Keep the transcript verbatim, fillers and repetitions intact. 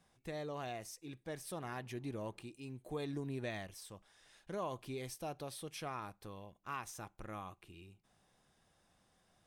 Telo Hess, il personaggio di Rocky in quell'universo. Rocky è stato associato a A$ap Rocky